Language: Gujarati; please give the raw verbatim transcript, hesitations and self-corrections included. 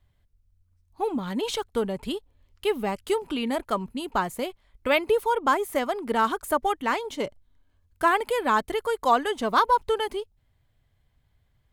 હું માની શકતો નથી કે વેક્યૂમ ક્લીનર કંપની પાસે ટ્વેન્ટી ફોર બાય સેવન ગ્રાહક સપોર્ટ લાઈન છે કારણ કે રાત્રે કોઈ કોલનો જવાબ આપતું નથી.